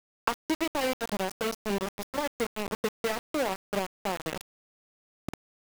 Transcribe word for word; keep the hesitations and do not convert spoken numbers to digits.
attivitajiet oħra se jsiru fis-Smart City u fil-pjan tiegħek f'Rant Tagħmel.